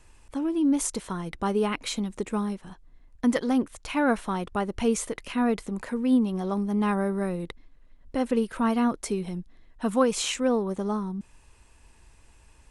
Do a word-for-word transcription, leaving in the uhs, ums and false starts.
Thoroughly mystified by the action of the driver, and at length terrified by the pace that carried them careening along the narrow road, Beverly cried out to him, her voice shrill with alarm.